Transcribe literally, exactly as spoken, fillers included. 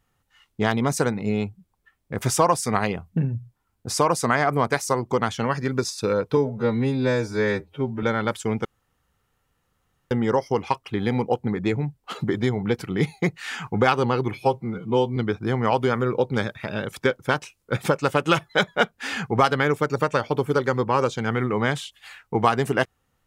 يعني مثلا ايه في الثوره الصناعيه، م. الثوره الصناعيه قبل ما تحصل كنا عشان واحد يلبس توب جميل زي التوب اللي انا لابسه وانت يروحوا الحقل يلموا القطن بايديهم بايديهم ليترلي وبعد ما ياخدوا القطن القطن بايديهم يقعدوا يعملوا القطن فتل فتله فتله وبعد ما يعملوا فتله فتله يحطوا فيدل جنب بعض عشان يعملوا القماش، وبعدين في الاخر